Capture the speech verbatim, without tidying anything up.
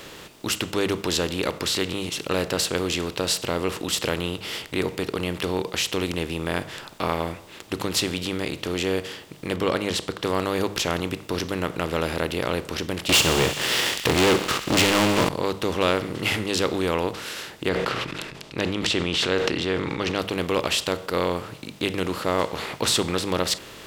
ustupuje do pozadí a poslední léta svého života strávil v ústraní, kdy opět o něm toho až tolik nevíme a dokonce vidíme i to, že nebylo ani respektováno jeho přání být pohřben na, na Velehradě, ale je pohřben v Tišnově. Takže už jenom tohle mě, mě zaujalo, jak nad ním přemýšlet, že možná to nebylo až tak jednoduchá osobnost moravská.